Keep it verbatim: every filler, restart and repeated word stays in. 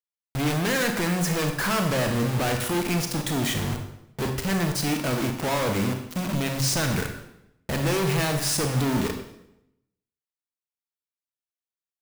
The Americans have combated by true institution the tendency of equality to keep men sunder, and they have subdued it.